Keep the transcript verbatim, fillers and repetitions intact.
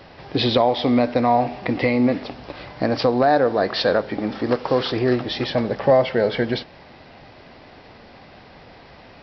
This is also methanol containment, and it's a ladder-like setup. You can, if you look closely here, you can see some of the cross rails here. Just